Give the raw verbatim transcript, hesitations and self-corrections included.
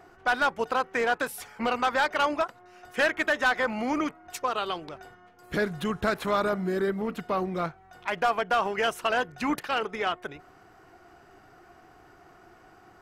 पहला पुत्रा तेरा ते सिमरन दा विआह कराऊंगा, फिर किते जाके मुंह नूं छुआरा लाऊंगा, फिर झूठा छुआरा मेरे मुंह च पाऊंगा। एडा वड्डा हो गया सालिया, झूठ खाण दी आदत नहीं।